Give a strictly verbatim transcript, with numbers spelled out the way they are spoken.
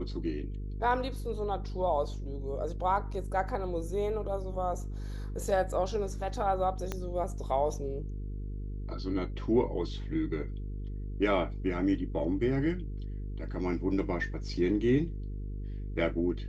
zu gehen? Ja, am liebsten so Naturausflüge. Also ich mag jetzt gar keine Museen oder sowas. Ist ja jetzt auch schönes Wetter, also hauptsächlich sowas draußen. Also Naturausflüge. Ja, wir haben hier die Baumberge. Da kann man wunderbar spazieren gehen. Ja gut,